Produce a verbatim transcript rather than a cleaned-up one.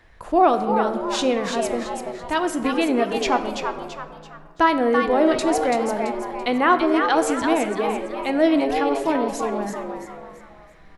Quarreled, you know, she and her husband. That was the beginning of the trouble. Finally, the boy went to his grandmother, and now believe Elsie's married again, and living in California somewhere.